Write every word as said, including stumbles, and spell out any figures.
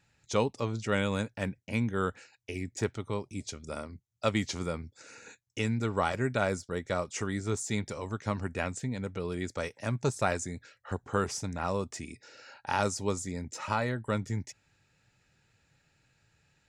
jolt of adrenaline and anger atypical each of them of each of them. In the Ride or Dies breakout, Chorizo seemed to overcome her dancing inabilities by emphasizing her personality, as was the entire grunting team.